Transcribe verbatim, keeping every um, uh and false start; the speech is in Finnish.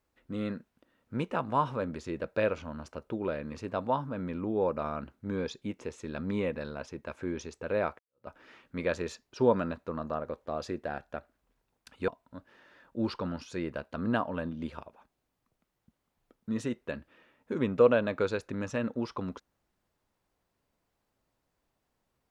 niin mitä vahvempi siitä persoonasta tulee, niin sitä vahvemmin luodaan myös itse sillä mielellä sitä fyysistä reaktiota, mikä siis suomennettuna tarkoittaa sitä, että jo uskomus siitä, että minä olen lihava. Niin sitten hyvin todennäköisesti me sen uskomuksen